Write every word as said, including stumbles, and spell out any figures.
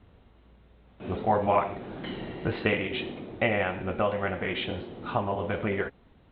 The boardwalk, the stage, and the building renovations come a little bit later.